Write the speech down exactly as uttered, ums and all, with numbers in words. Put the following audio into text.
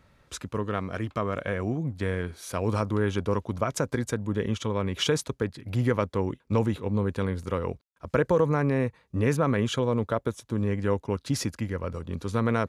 program Repower é ú, kde sa odhaduje, že do roku dvadsať tridsať bude inštalovaných šesťstopäť gigawattov nových obnoviteľných zdrojov. A pre porovnanie, dnes máme inštalovanú kapacitu niekde okolo tisíc gigawatt hodín. To znamená,